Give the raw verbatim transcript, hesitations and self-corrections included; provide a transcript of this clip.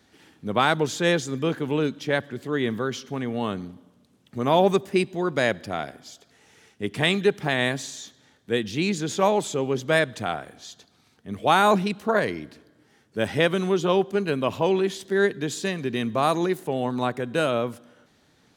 The Bible says in the book of Luke, chapter three, and verse twenty-one, when all the people were baptized, it came to pass that Jesus also was baptized. And while he prayed, the heaven was opened, and the Holy Spirit descended in bodily form like a dove